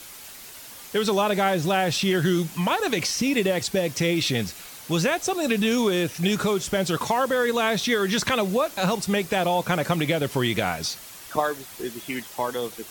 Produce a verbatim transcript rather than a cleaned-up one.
There was a lot of guys last year who might have exceeded expectations. Was that something to do with new coach Spencer Carberry last year, or just kind of what helps make that all kind of come together for you guys? Carb is a huge part of the